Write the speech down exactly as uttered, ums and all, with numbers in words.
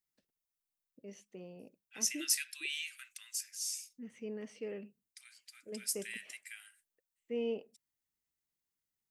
Este, Así así, nació tu hijo, entonces. así nació el Tu, tu- la tu estética. estética. Sí,